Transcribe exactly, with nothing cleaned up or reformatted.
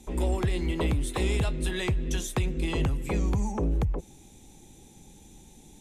Calling your name, stayed up too late, just thinking of you.